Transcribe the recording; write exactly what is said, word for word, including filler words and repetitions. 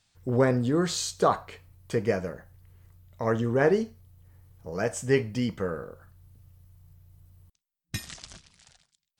when you're stuck together. Are you ready? Let's dig deeper.